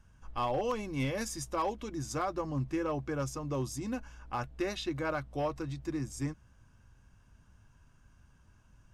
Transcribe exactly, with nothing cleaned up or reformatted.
A O N S está autorizado a manter a operação da usina até chegar à cota de trezentos